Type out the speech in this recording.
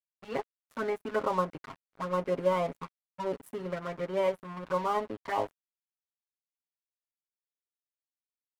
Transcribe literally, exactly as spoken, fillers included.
son estilos románticos, la mayoría de esas. Sí, la mayoría de son muy románticas.